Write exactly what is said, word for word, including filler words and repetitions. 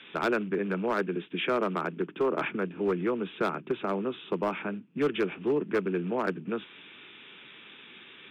أعلن بأن موعد الاستشارة مع الدكتور أحمد هو اليوم الساعة تسعة ونصف صباحا، يرجى الحضور قبل الموعد بنصف